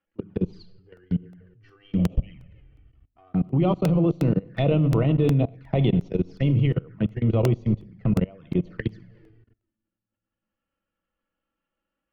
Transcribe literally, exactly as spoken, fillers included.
with this very dream thing. Um, we also have a listener, Adam Brandon Hagen, says, same here. My dreams always seem to become reality. It's crazy.